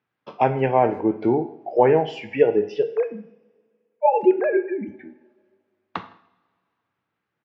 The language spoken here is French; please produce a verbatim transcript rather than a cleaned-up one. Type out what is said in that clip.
Amiral Goto, croyant subir des tirs ennemis, en décolle plus du tout.